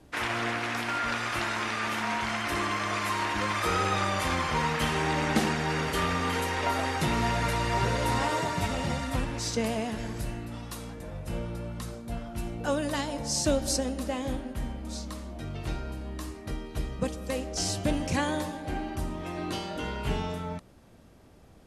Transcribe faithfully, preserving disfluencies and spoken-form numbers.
Share of life's ups and downs, but fate's been kind.